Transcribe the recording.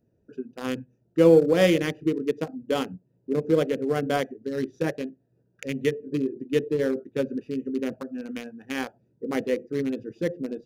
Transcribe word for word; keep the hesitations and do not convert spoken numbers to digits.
of the time, go away and actually be able to get something done. You don't feel like you have to run back at the very second and get the, to get there because the machine's going to be done in a minute and a half. It might take three minutes or six minutes,